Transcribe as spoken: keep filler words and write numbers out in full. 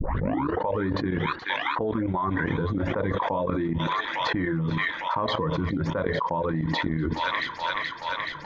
quality to folding laundry. There's an aesthetic quality to housework. There's an aesthetic quality to